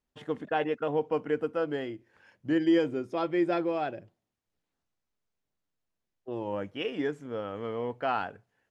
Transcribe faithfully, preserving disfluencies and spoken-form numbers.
Acho que eu ficaria com a roupa preta também. Beleza, sua vez agora. Pô, que isso, meu, meu cara.